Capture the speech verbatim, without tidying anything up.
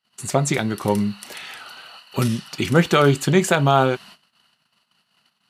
zwanzig angekommen und ich möchte euch zunächst einmal